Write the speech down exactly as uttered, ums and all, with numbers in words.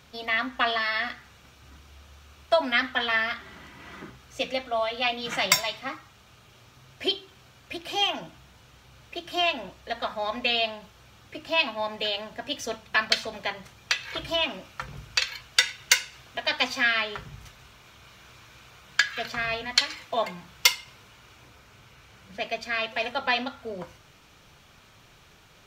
มีน้ำปลาต้มน้ำปลาเสร็จเรียบร้อยยายนีใส่อะไรคะพริกพริกแห้งพริกแห้งแล้วก็หอมแดงพริกแห้งหอมแดงกับพริกสดตำผสมกันพริกแห้งแล้วก็กระชายกระชายนะคะอ่อมใส่กระชายไปแล้วก็ใบมะกรูด